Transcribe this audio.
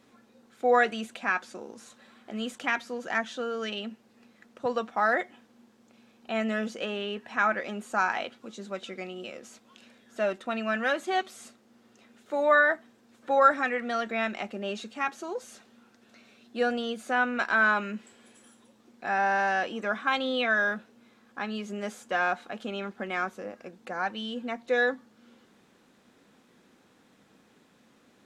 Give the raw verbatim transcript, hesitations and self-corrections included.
for these capsules. And these capsules actually pull apart, and there's a powder inside, which is what you're going to use. So twenty-one rose hips, four four hundred milligram echinacea capsules. You'll need some um, uh, either honey or, I'm using this stuff, I can't even pronounce it, agave nectar.